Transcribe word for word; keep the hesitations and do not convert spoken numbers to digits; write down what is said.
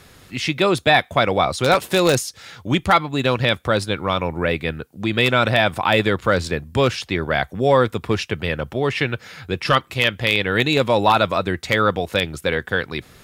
She goes back quite a while. So without Phyllis, we probably don't have President Ronald Reagan. We may not have either President Bush, the Iraq War, the push to ban abortion, the Trump campaign, or any of a lot of other terrible things that are currently